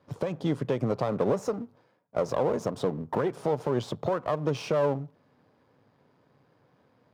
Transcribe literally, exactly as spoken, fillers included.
Thank you for taking the time to listen. As always, I'm so grateful for your support of the show.